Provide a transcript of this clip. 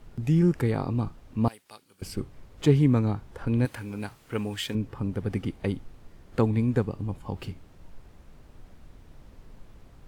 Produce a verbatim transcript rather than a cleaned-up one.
ꯗꯤꯜ ꯀꯌꯥ ꯑꯃ ꯃꯥꯏ ꯄꯥꯛꯂꯕꯁꯨ ꯆꯍꯤ ꯃꯉꯥ ꯊꯪꯅ ꯊꯪꯅꯅ ꯄ꯭ꯔꯃꯣꯁꯟ ꯐꯪꯗꯕꯗꯒꯤ ꯑꯩ ꯇꯧꯅꯤꯡꯗꯕ ꯑꯃ ꯐꯥꯎꯈꯤ꯫